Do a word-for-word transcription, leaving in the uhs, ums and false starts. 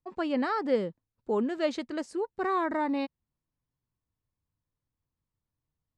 உன் பையனா அது? பொண்ணு வேஷத்துல சூப்பரா ஆடுறானே!